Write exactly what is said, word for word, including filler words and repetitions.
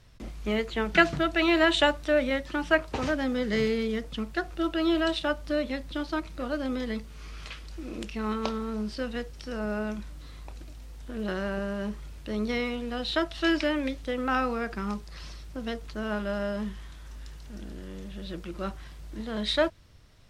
Y a-t-il quatre pour payer la chatte, y a-t-il un sac pour la démêler, y a-t-il quatre pour payer la chatte, y a-t-il un sac pour la démêler. Quand se fait euh, le peigner, la chatte faisait miter ma ouais, quand se fait euh, le... Euh, je sais plus quoi, la chatte